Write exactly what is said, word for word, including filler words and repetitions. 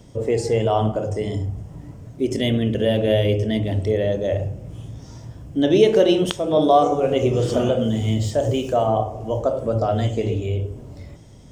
तो फिर से ऐलान करते हैं इतने मिनट रह गए, इतने घंटे रह गए। नबी करीम सल्लल्लाहु अलैहि वसल्लम ने सहरी का वक़्त बताने के लिए